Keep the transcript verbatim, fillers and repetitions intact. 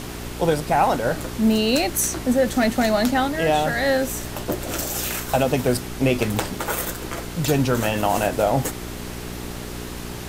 Well, there's a calendar. Neat. Is it a twenty twenty-one calendar? Yeah. It sure is. I don't think there's naked ginger men on it, though.